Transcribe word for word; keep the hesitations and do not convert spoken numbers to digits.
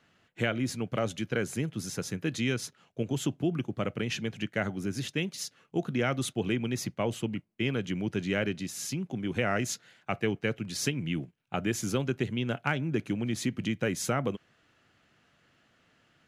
Realize no prazo de trezentos e sessenta dias concurso público para preenchimento de cargos existentes ou criados por lei municipal sob pena de multa diária de cinco mil reais até o teto de cem mil. A decisão determina ainda que o município de Itaiçaba